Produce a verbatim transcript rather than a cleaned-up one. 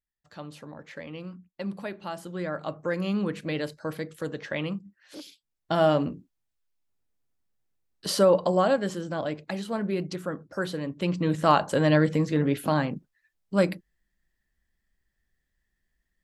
comes from our training and quite possibly our upbringing, which made us perfect for the training. Um, so a lot of this is not like, I just want to be a different person and think new thoughts and then everything's going to be fine. Like,